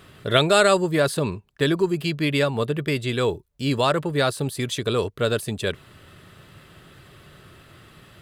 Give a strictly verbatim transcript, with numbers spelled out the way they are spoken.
రంగారావు వ్యాసం తెలుగు వికీపీడియా మొదటి పేజీలో ఈ వారపు వ్యాసం శీర్షికలో ప్రదర్శించారు.